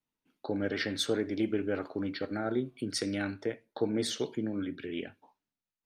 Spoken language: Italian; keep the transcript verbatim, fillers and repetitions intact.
Come recensore di libri per alcuni giornali, insegnante, commesso in una libreria.